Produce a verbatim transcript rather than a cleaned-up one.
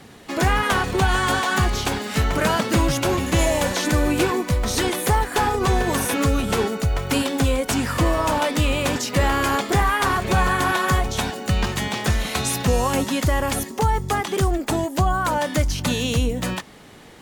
Проплачь про дружбу вечную, жизнь захолустную. Ты мне тихонечко проплачь. Спой, гитара, спой под рюмку водочки.